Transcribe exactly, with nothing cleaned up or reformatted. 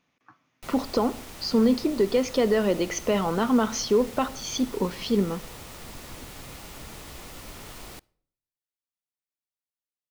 Pourtant, son équipe de cascadeurs et d'experts en arts martiaux participe au film.